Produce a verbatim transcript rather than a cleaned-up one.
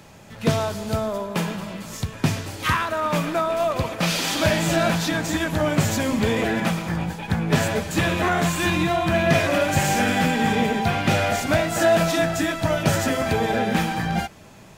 God knows, I don't know, it makes such a difference to me. It's the difference that you'll never see. It's made such a difference to me.